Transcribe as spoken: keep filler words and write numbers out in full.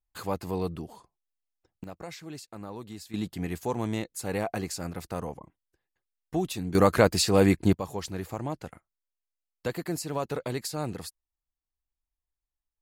Хватывало дух. Напрашивались аналогии с великими реформами царя Александра второго. Путин, бюрократ и силовик, не похож на реформатора? Так и консерватор Александров